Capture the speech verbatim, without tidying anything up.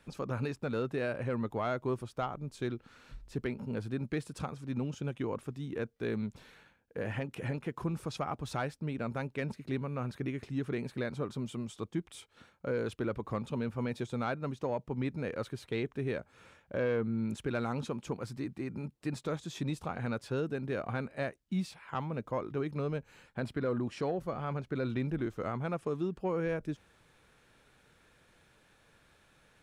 transfer, der næsten er lavet, det er, at Harry Maguire er gået fra starten til, til bænken. Altså, det er den bedste transfer, de nogensinde har gjort, fordi at øhm, han, han kan kun forsvare på seksten meter. Der er en ganske glimrende, når han skal ligge og clear for det engelske landshold, som, som står dybt, øh, spiller på kontra. Men for Manchester United, når vi står op på midten af og skal skabe det her, øh, spiller langsomt tung. Altså, det, det, er den, det er den største genistreg, han har taget, den der, og han er ishamrende kold. Det er jo ikke noget med, han spiller jo Luke Shaw før ham, han spiller Lindeløf før ham. Han har fået at vide, prøv her, det